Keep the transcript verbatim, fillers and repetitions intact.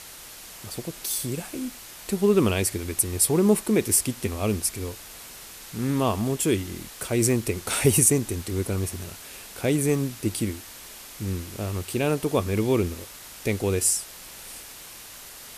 そこ嫌いってほどでもないですけど、別にね、それも含めて好きっていうのはあるんですけど、まあもうちょい改善点、改善点って上から目線だな。改善できる。うん、あの嫌いなとこはメルボルンの天候です。